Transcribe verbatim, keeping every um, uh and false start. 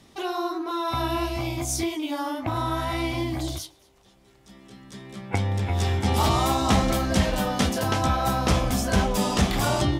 Little mice in your mind. All the little dogs that will come